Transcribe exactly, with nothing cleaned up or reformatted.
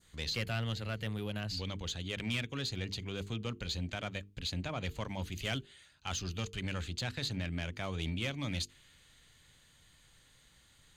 ¿Ves? ¿Qué tal, Monserrate? Muy buenas. Bueno, pues ayer miércoles el Elche Club de Fútbol presentara de, presentaba de forma oficial a sus dos primeros fichajes en el mercado de invierno en este